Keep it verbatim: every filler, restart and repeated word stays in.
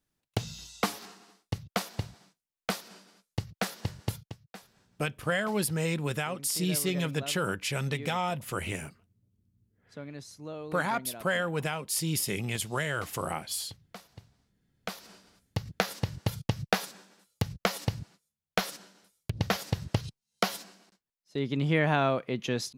But prayer was made without ceasing of the church unto God for him. So I'm going to slowly Perhaps prayer now. without ceasing is rare for us. So you can hear how it just